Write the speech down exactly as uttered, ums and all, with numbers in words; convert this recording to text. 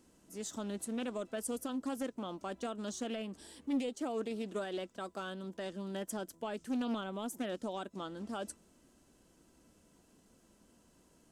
Իշխանությունները որպես հոսանքազրկման պատճառ նշել էին Մինգեչաուրի հիդրոէլեկտրակայանում տեղի ունեցած պայթյունը մանրամասները թողարկման ընթացքում